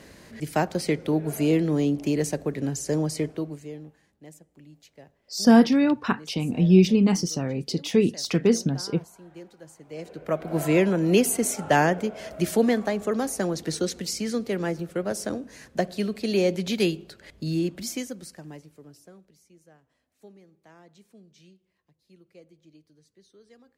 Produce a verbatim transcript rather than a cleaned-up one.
De fato, acertou o governo em ter essa coordenação, acertou o governo nessa política. Surgery or patching are usually necessary to treat strabismus if dentro da C D F, do próprio governo, a necessidade de fomentar a informação. As pessoas precisam ter mais informação daquilo que lhe é de direito. E precisa buscar mais informação, precisa fomentar, difundir aquilo que é de direito das pessoas. E é uma